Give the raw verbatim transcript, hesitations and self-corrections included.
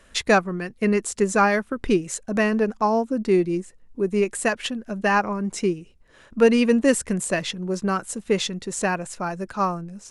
government, in its desire for peace, abandoned all the duties with the exception of that on tea, but even this concession was not sufficient to satisfy the colonists.